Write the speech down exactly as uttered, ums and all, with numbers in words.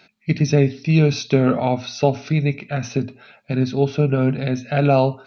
It is a therester of sulfenic acid and is also known as allyl